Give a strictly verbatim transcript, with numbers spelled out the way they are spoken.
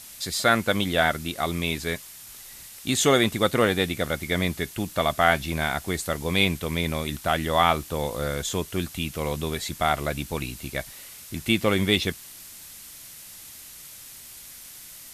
sessanta miliardi al mese. Il Sole ventiquattro Ore dedica praticamente tutta la pagina a questo argomento, meno il taglio alto eh, sotto il titolo dove si parla di politica. Il titolo invece